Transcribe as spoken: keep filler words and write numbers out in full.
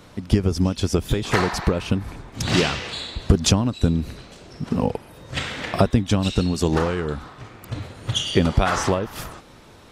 give as much as a facial expression. Yeah. But Jonathan, oh, I think Jonathan was a lawyer in a past life.